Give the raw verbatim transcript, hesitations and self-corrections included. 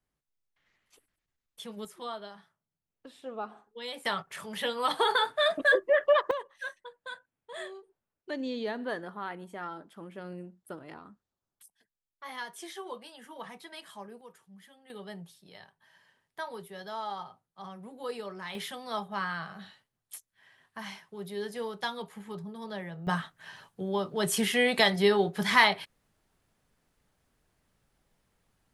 挺不错的。是吧？我也想重生了。嗯，那你原本的话，你想重生怎么样？哎呀，其实我跟你说，我还真没考虑过重生这个问题。但我觉得，呃，如果有来生的话，哎，我觉得就当个普普通通的人吧。我我其实感觉我不太